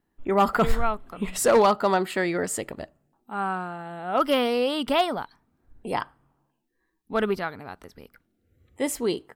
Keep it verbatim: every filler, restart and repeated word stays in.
You're welcome. You're welcome. You're so welcome. I'm sure you were sick of it. Uh, okay, Kayla. Yeah. What are we talking about this week? This week,